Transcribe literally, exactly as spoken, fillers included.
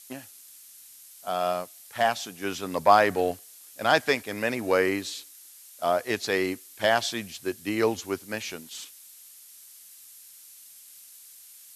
uh, passages in the Bible. And I think in many ways uh, it's a passage that deals with missions.